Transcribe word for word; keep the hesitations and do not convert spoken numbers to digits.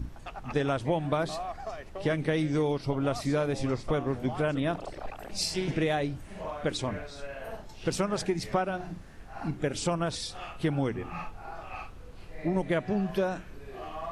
de las bombas que han caído sobre las ciudades y los pueblos de Ucrania, siempre hay personas. Personas que disparan y personas que mueren. Uno que apunta